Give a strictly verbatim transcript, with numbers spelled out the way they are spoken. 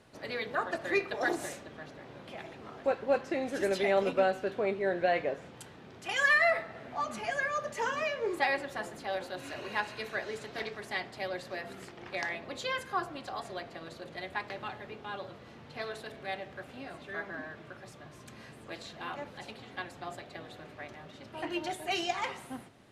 Not the prequels. The first three. The first three. Okay. What what tunes are going to be on the bus between here and Vegas? Taylor! All Taylor all the time! Cyrus obsessed with Taylor Swift, so we have to give her at least a thirty percent Taylor Swift airing, which she has caused me to also like Taylor Swift. And in fact, I bought her a big bottle of Taylor Swift branded perfume for her for Christmas, which um, I think she kind of smells like Taylor Swift right now. She's Maybe just say yes!